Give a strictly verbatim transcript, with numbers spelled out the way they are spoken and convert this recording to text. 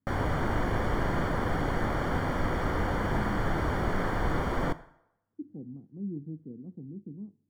ที่ผมอ่ะมาอยู่ภูเก็ตแล้วผมรู้สึกว่า